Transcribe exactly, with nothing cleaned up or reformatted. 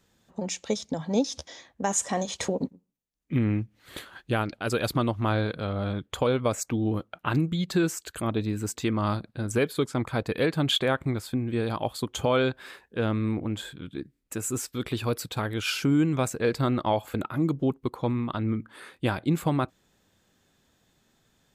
und spricht noch nicht. Was kann ich tun? Mhm. Ja, also erstmal nochmal äh, toll, was du anbietest, gerade dieses Thema äh, Selbstwirksamkeit der Eltern stärken, das finden wir ja auch so toll ähm, und das ist wirklich heutzutage schön, was Eltern auch für ein Angebot bekommen an ja Informationen